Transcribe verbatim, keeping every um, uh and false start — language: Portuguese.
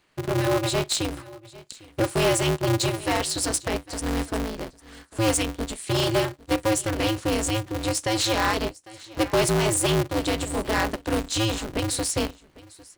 para o meu objetivo. Eu fui exemplo em diversos aspectos na minha família. Fui exemplo de filha, depois também fui exemplo de estagiária, depois um exemplo de advogada, prodígio, bem-sucedido.